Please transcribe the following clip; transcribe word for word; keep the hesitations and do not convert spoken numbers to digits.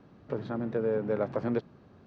precisamente de, de la estación de